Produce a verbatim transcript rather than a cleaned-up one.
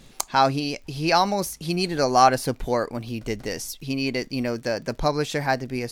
how he he almost he needed a lot of support when he did this. He needed, you know, the the publisher had to be a